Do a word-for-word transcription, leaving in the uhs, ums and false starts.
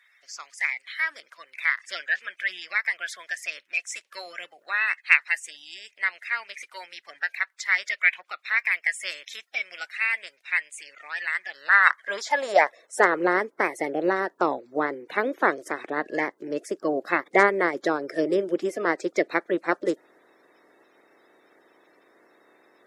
สองแสนห้าหมื่น คนค่ะส่วนรัฐมนตรีว่าการกระทรวงเกษตรเม็กซิโกระบุว่าหากภาษีนำเข้าเม็กซิโกมีผลบังคับใช้จะกระทบกับภาคการเกษตรคิดเป็นมูลค่า หนึ่งพันสี่ร้อย ล้านดอลลาร์หรือเฉลี่ยสามล้านแปดแสนดอลลาร์ต่อวันทั้งฝั่งสหรัฐและเม็กซิโกค่ะด้านนายจอห์นเคอร์นินวุฒิสมาชิกจากพรรครีพับลิก